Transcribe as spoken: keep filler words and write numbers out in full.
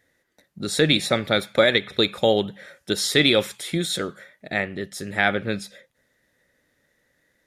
The city is sometimes poetically called the "City of Teucer" and its inhabitants.